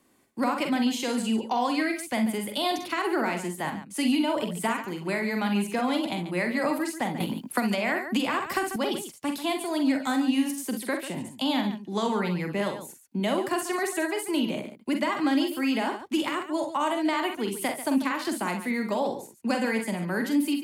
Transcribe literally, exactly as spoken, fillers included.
Rocket Money shows you all your expenses and categorizes them, so you know exactly where your money's going and where you're overspending. From there, the app cuts waste by canceling your unused subscriptions and lowering your bills. No customer service needed. With that money freed up, the app will automatically set some cash aside for your goals, whether it's an emergency